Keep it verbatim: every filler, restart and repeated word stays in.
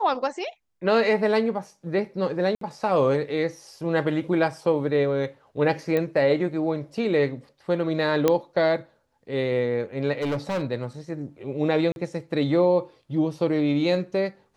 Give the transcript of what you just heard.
o algo así? No, es del año, pas- de- no, del año pasado. e- Es una película sobre eh, un accidente aéreo que hubo en Chile. Fue nominada al Oscar eh, en, la- en los Andes. No sé si un avión que se estrelló y hubo sobrevivientes.